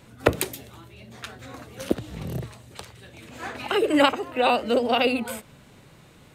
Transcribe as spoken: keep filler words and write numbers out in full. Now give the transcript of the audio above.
I knocked out the lights.